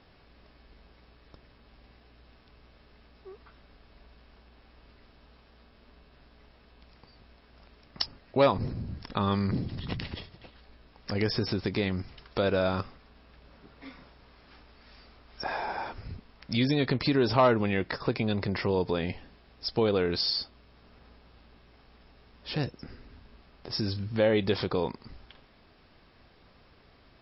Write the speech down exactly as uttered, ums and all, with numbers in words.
Well, um, I guess this is the game, but uh, using a computer is hard when you're clicking uncontrollably. Spoilers. Shit. This is very difficult.